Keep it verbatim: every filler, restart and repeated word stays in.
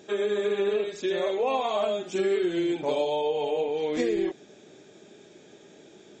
千万军头。